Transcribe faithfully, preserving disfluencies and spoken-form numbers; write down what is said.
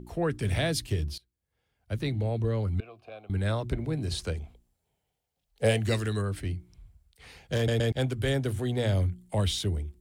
court that has kids, I think Marlboro and Middletown and Manalapan win this thing. And Governor Murphy and, and, and the Band of Renown are suing.